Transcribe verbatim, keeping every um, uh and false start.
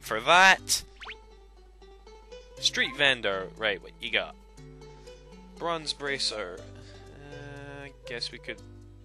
for that. Street vendor. Right, what you got? Bronze bracer. Uh, I guess we could